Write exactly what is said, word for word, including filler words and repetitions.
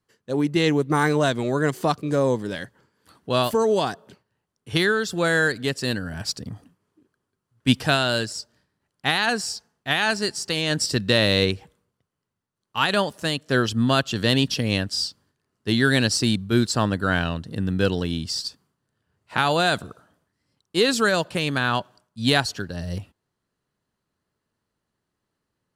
that we did with nine eleven. We're going to fucking go over there. Well, for what? Here's where it gets interesting. Because as as it stands today, I don't think there's much of any chance that you're going to see boots on the ground in the Middle East. However, Israel came out yesterday